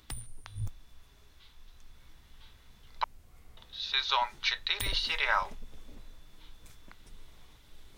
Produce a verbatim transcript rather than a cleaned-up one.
Сезон четыре сериал.